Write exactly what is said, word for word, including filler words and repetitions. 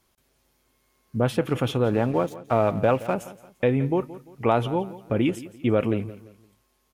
Va ser professor de llengües a Belfast, Edimburg, Glasgow, París i Berlín.